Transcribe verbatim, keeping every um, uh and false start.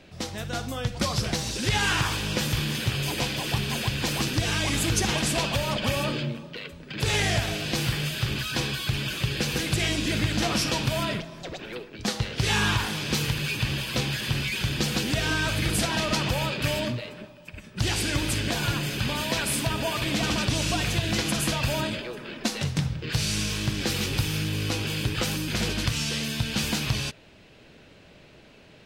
Это одно и то же. Я! Я изучаю свободу. Ты! Ты деньги гребешь рукой. Я! Я отрицаю работу. Если у тебя мало свободы, я могу поделиться с тобой.